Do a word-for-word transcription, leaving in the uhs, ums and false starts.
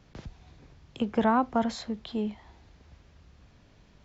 игра барсуки